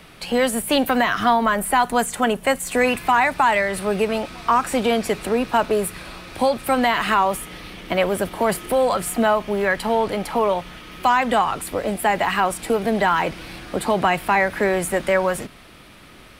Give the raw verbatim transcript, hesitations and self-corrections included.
Here's the scene from that home on Southwest twenty-fifth Street. Firefighters were giving oxygen to three puppies pulled from that house, and it was, of course, full of smoke. We are told in total five dogs were inside that house. Two of them died. We're told by fire crews that there was